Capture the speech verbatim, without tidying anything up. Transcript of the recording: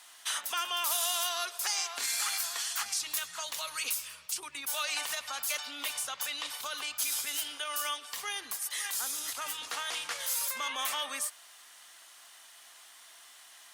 Mama hold faith. She never worry. True the boys ever get mixed up in folly, keeping the wrong friends and company. Mama always